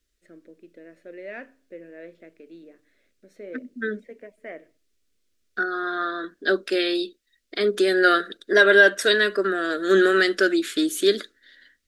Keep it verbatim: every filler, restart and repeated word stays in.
un poquito la soledad, pero a la vez la quería. No sé, no Ujú. sé qué hacer. Ah, ok, entiendo. La verdad suena como un momento difícil.